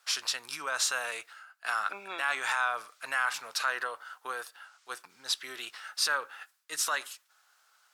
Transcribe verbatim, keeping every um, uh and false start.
Washington, U S A. Uh, mm-hmm. Now you have a national title with with Miss Beauty. So it's like